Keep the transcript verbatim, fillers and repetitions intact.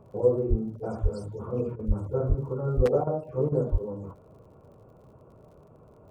آغاز این بحث از سخنشون مطرح میکنن و بعد چنین از قرآن